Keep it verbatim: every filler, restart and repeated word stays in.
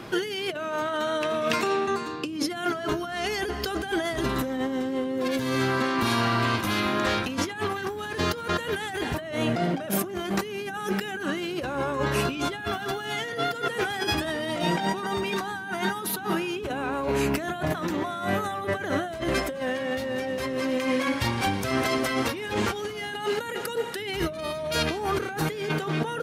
Y ya no he vuelto a tenerte, y ya no he vuelto a tenerte. Me fui de ti aquel día, y ya no he vuelto a tenerte. Por mi madre no sabía que era tan malo perderte. ¿Quién pudiera andar contigo un ratito por